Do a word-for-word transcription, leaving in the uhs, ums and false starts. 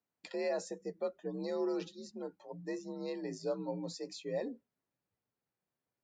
créé à cette époque le néologisme pour désigner les hommes homosexuels.